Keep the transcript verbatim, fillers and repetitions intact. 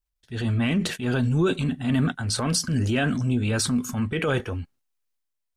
Das Experiment wäre nur in einem ansonsten leeren Universum von Bedeutung.